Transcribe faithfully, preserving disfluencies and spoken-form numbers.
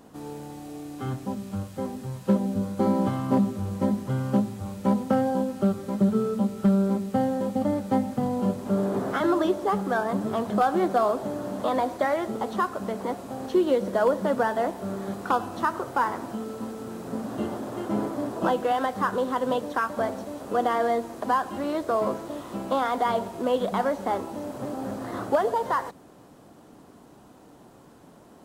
I'm Elise Macmillan. I'm twelve years old, and I started a chocolate business two years ago with my brother called Chocolate Farm. My grandma taught me how to make chocolate when I was about three years old, and I've made it ever since. Once I thought